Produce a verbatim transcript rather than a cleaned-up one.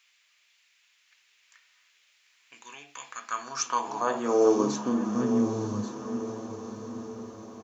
Группа потому что гладиолас